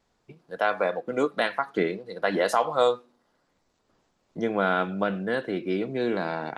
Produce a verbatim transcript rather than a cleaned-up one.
người ta về một cái nước đang phát triển thì người ta dễ sống hơn. Nhưng mà mình á, thì kiểu giống như là